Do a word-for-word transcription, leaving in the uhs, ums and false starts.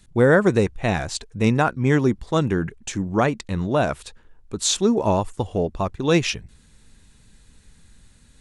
Wherever they passed, they not merely plundered to right and left, but slew off the whole population.